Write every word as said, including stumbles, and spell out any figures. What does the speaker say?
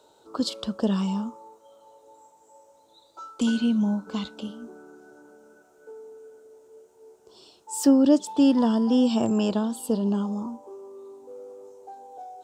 कुछ ठुकराया तेरे मोह करके। सूरज दी लाली है मेरा सिरनावा,